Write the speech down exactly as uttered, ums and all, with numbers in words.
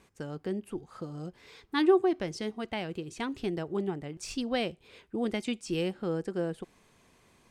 择跟组合。那肉桂本身会带有一点香甜的温暖的气味，如果你再去结合这个